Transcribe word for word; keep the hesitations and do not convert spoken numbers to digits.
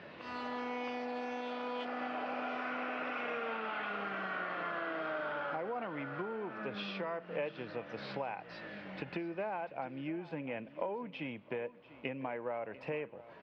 I want to remove the sharp edges of the slats. To do that, I'm using an O G bit in my router table.